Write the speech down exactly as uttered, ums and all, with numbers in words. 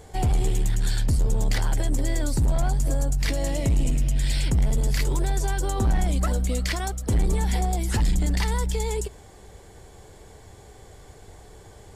So I'm popping pills for the pain. And as soon as I go wake up, you're caught up in your haze, and I can't get